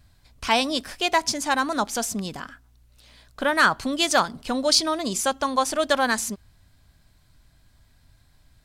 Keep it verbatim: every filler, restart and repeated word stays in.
다행히 크게 다친 사람은 없었습니다. 그러나 붕괴 전 경고 신호는 있었던 것으로 드러났습니다.